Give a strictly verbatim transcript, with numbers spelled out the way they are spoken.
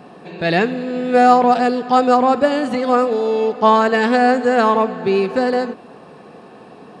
فلما رأى القمر بازغا قال هذا ربي فلم